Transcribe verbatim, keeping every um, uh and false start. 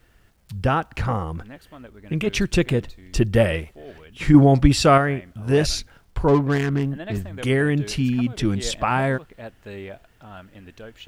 dot com and get your ticket today. You won't be sorry. This programming is guaranteed to inspire.